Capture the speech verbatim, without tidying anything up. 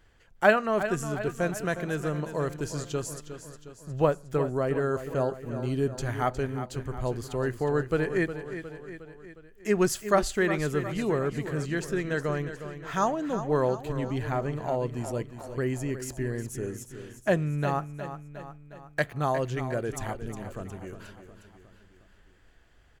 I don't know if this is a defense mechanism or if this is just what the writer felt needed to happen to propel the story forward, but it it, it was frustrating as a viewer because you're sitting there going, how in the world can you be having all of these like crazy experiences and not acknowledging that it's happening in front of you?